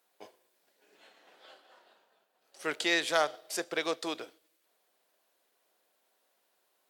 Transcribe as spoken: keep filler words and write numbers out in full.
Porque já você pregou tudo.